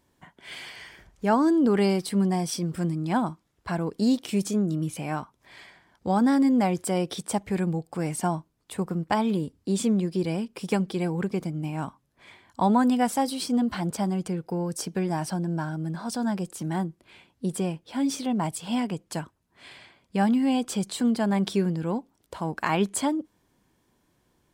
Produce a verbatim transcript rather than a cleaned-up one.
여은 노래 주문하신 분은요, 바로 이규진 님이세요. 원하는 날짜에 기차표를 못 구해서 조금 빨리 이십육 일에 귀경길에 오르게 됐네요. 어머니가 싸주시는 반찬을 들고 집을 나서는 마음은 허전하겠지만 이제 현실을 맞이해야겠죠. 연휴에 재충전한 기운으로 더욱 알찬